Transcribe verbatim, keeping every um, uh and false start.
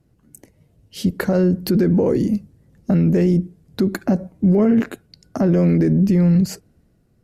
He called to the boy, and they took a walk along the dunes.